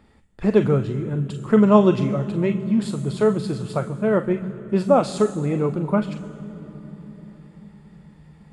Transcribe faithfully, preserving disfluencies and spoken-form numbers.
Pedagogy and criminology are to make use of the services of psychotherapy is thus certainly an open question.